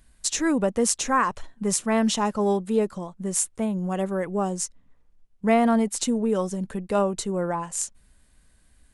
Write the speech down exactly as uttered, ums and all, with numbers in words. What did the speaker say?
It's true, but this trap, this ramshackle old vehicle, this thing, whatever it was, ran on its two wheels and could go to Arras.